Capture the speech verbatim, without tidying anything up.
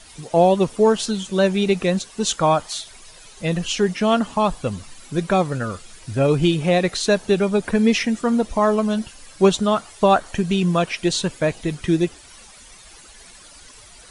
of all the forces levied against the Scots, and Sir John Hotham, the governor, though he had accepted of a commission from the Parliament, was not thought to be much disaffected to the